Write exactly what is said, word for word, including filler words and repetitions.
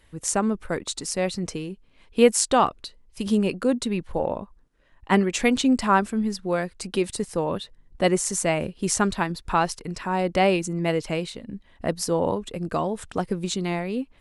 With some approach to certainty, he had stopped, thinking it good to be poor, and retrenching time from his work to give to thought. That is to say, he sometimes passed entire days in meditation, absorbed, engulfed like a visionary,